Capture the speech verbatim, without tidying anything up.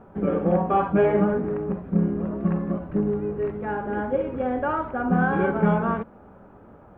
Ne vont pas faire. Le canari vient dans sa main. Le canari